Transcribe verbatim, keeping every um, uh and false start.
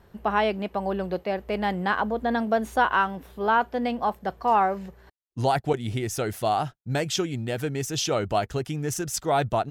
Pahayag ni Pangulong Duterte na naabot na ng bansa ang flattening of the curve. Like what you hear so far? Make sure you never miss a show by clicking the subscribe button.